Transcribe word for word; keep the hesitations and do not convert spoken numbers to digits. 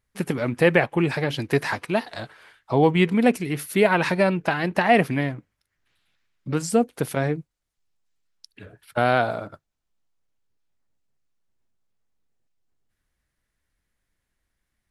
انت تبقى متابع كل حاجه عشان تضحك، لا، هو بيرمي لك الافيه على حاجه انت انت عارف ان هي بالظبط، فاهم. ف